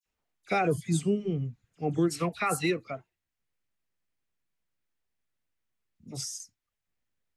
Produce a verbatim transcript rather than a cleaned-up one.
Cara, eu fiz um, um hamburguesão caseiro, cara. Nossa.